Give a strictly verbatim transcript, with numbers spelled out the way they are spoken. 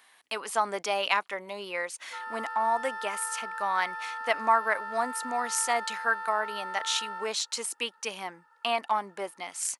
It was on the day after New Year's, when all the guests had gone, that Margaret once more said to her guardian that she wished to speak to him, and on business.